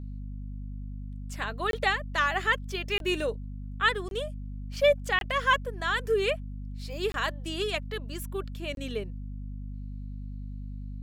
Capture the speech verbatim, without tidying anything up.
ছাগলটা তার হাত চেটে দিল আর উনি সেই চাটা হাত না ধুয়ে সেই হাত দিয়েই একটা বিস্কুট খেয়ে নিলেন।